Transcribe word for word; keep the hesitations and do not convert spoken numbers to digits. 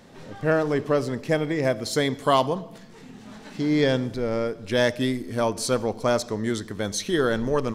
Apparently, President Kennedy had the same problem. He and uh, Jackie held several classical music events here, and more than